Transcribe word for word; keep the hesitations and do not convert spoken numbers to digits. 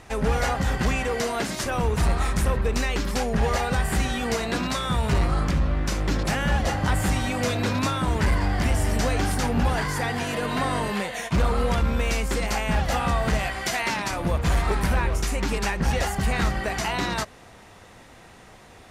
World, we the ones chosen. So good night, cool world. I see you in the morning. Huh? I see you in the morning. This is way too much. I need a moment. No one man should have all that power. The clock's ticking. I just count the hours.